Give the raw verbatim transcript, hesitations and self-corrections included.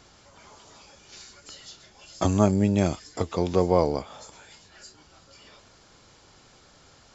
она меня околдовала